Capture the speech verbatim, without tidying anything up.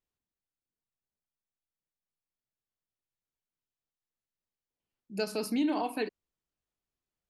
Das, was mir nur auffällt,